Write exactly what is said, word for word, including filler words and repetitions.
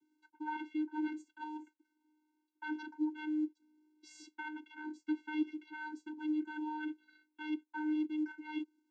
Spellcast, the fake account, that when you go on, they only been created.